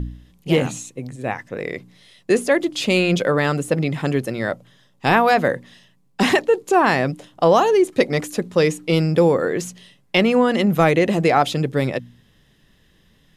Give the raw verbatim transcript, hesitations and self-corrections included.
Yeah. Yes, exactly. This started to change around the seventeen hundreds in Europe. However, at the time, a lot of these picnics took place indoors. Anyone invited had the option to bring a